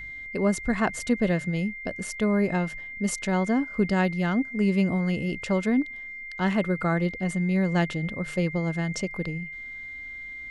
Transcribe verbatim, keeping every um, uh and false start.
It was perhaps stupid of me, but the story of Mistrelda, who died young, leaving only eight children, I had regarded as a mere legend or fable of antiquity.